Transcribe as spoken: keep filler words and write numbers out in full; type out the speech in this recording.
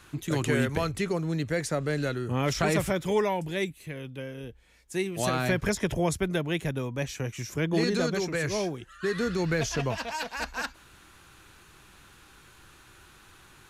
Monty contre Winnipeg. Monty contre Winnipeg, ça a bien de l'allure. Ah, je trouve que ça fait trop long break. De... Tu sais, ouais. Ça fait presque trois semaines de break à Daubèche. Je ferais gauler Daubèche. Oh, oui. Les deux Daubèche, c'est bon.